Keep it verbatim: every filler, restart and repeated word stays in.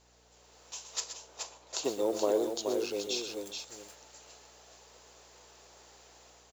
кино маленькие женщины